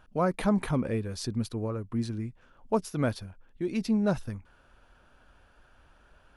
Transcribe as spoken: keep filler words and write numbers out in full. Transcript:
"Why, come, come, Ada," said Mister Waller breezily. "What's the matter? You're eating nothing."